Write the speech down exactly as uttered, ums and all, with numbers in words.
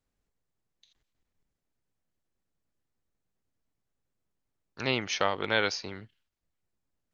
Neymiş abi, neresiymiş?